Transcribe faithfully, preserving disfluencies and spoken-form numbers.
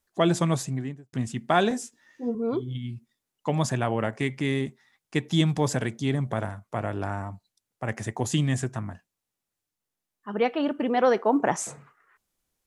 cuáles son los ingredientes principales uh-huh. y cómo se elabora, qué, qué, qué tiempo se requieren para, para, la, para que se cocine ese tamal. Habría que ir primero de compras.